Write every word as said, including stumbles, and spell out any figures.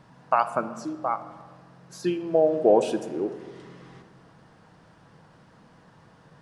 百分之百鮮芒果雪條